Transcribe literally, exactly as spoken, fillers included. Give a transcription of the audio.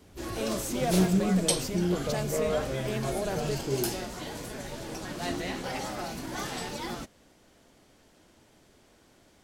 Encierras veinte por ciento chance en horas de tu.